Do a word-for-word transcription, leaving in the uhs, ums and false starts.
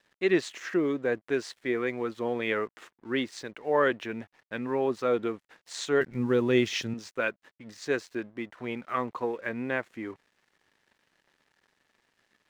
It is true that this feeling was only of recent origin and rose out of certain relations that existed between uncle and nephew.